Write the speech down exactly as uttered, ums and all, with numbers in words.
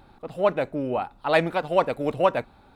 ก็โทษแต่กูอะอะไรมึงก็โทษแต่กูโทษแต่